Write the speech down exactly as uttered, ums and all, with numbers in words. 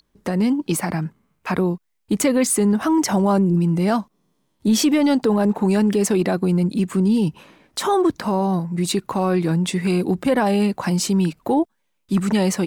있다는 이 사람, 바로 이 책을 쓴 황정원님인데요. 이십여 년 동안 공연계에서 일하고 있는 이분이 처음부터 뮤지컬, 연주회, 오페라에 관심이 있고 이 분야에서